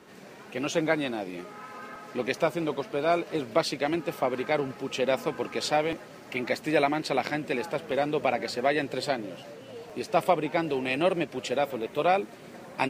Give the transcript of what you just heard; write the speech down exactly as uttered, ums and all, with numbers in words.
Que no se engañe nadie. Lo que está haciendo Cospedal es básicamente fabricar un pucherazo porque sabe que en Castilla-La Mancha la gente le está esperando para que se vaya en tres años. Y está fabricando un enorme pucherazo electoral